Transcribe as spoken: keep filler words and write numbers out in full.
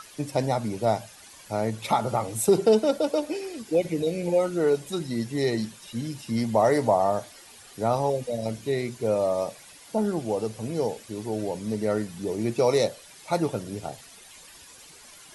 去参加比赛，还差着档次。我只能说是自己去骑一骑，玩一玩。然后呢，这个，但是我的朋友，比如说我们那边有一个教练，他就很厉害。